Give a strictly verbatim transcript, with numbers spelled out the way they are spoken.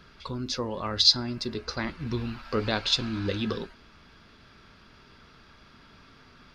Control are signed to the Klank Boom production label.